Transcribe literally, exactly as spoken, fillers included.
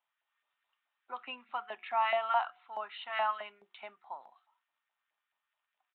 Looking for the trailer for Shaolin Temple.